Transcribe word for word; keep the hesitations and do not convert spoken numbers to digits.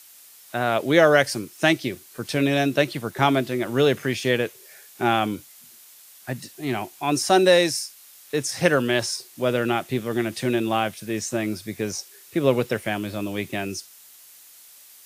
Uh, We Are Wrexham, thank you for tuning in. Thank you for commenting. I really appreciate it. Um, I, you know, on Sundays, it's hit or miss whether or not people are going to tune in live to these things because people are with their families on the weekends.